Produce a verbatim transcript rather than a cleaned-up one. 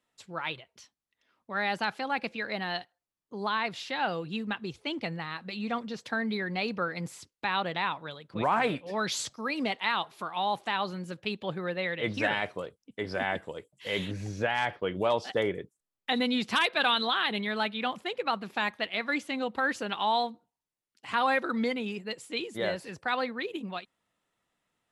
write it. Whereas I feel like if you're in a live show, you might be thinking that, but you don't just turn to your neighbor and spout it out really quickly, right? Or scream it out for all thousands of people who are there to exactly, hear it. Exactly, exactly. Well stated. And then you type it online and you're like, you don't think about the fact that every single person, all however many that sees yes. this is probably reading what